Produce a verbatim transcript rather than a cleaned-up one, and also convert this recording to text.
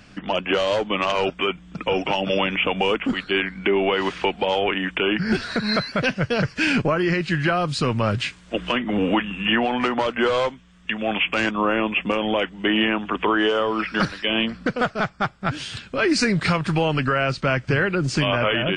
my job, and I hope that Oklahoma wins so much we did do away with football at U T. Why do you hate your job so much? Well, think, would you want to do my job? You want to stand around smelling like B M for three hours during the game? Well, you seem comfortable on the grass back there. It doesn't seem I that bad.